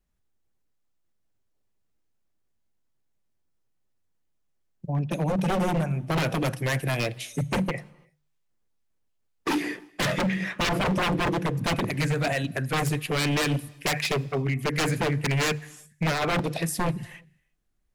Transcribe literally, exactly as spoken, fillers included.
وانت وانت ليه دايما طالع طبقه اجتماعيه كده يا غالي؟ عارف انت برضه كانت بتاعت الاجهزه بقى الادفانسد شويه اللي هي الفلاج شيب او الجهاز اللي فيها امكانيات، مع برضه تحسهم